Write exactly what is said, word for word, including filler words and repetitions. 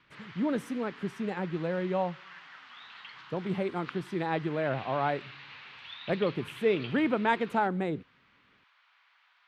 You want to sing like Christina Aguilera, y'all? Don't be hating on Christina Aguilera, all right? That girl could sing. Reba McEntire, maybe.